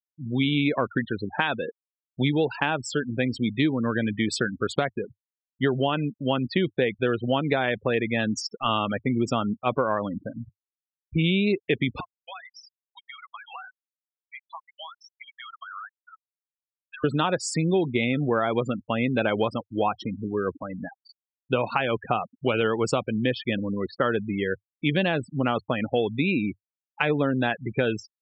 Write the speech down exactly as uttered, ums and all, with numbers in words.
we are creatures of habit. We will have certain things we do when we're going to do certain perspective. Your one, one, two fake, there was one guy I played against, um, I think it was on Upper Arlington. He, if he pumped twice, would do it to my left. If he pumped once, he would do it to my right. There was not a single game where I wasn't playing that I wasn't watching who we were playing next. The Ohio Cup, whether it was up in Michigan when we started the year, even as when I was playing Hole D, I learned that because